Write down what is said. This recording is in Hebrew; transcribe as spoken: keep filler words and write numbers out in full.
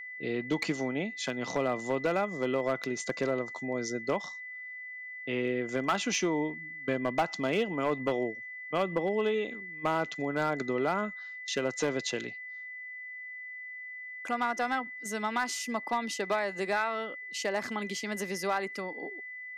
דו-כיווני, שאני יכול לעבוד עליו, ולא רק להסתכל עליו כמו איזה דוח, ומשהו שהוא במבט מהיר מאוד ברור. מאוד ברור לי מה התמונה הגדולה של הצוות שלי. כלומר, אתה אומר, זה ממש מקום שבו האתגר של איך מנגישים את זה ויזואלית, הוא,